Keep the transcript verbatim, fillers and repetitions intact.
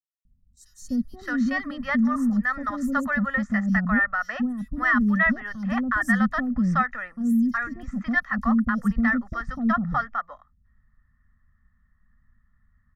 Social মিডিয়াত মোৰ সুনাম নষ্ট কৰিবলৈ চেষ্টা কৰাৰ বাবে মই আপোনাৰ বিৰুদ্ধে আদালতত গোচৰ তৰিম আৰু নিশ্চিত থাকক আপুনি তাৰ উপযুক্ত ফল পাব।